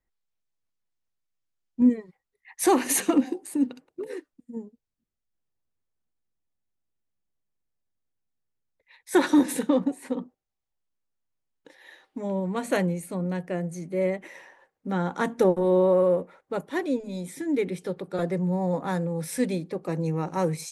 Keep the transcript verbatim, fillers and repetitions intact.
うん。そうそうそう。うん。そうそうそう。もうまさにそんな感じで、まあ、あと、ま、パリに住んでる人とかでも、あの、スリとかには合うし